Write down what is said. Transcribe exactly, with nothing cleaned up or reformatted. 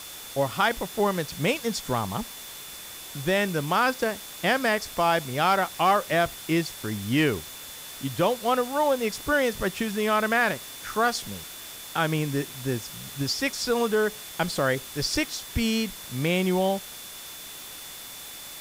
or high-performance maintenance drama, then the Mazda M X five Miata R F is for you. You don't want to ruin the experience by choosing the automatic. Trust me. I mean, the the, the six-cylinder, I'm sorry, the six-speed manual